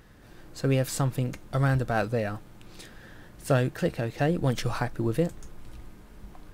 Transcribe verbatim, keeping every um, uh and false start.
So we have something around about there. So click OK once you're happy with it.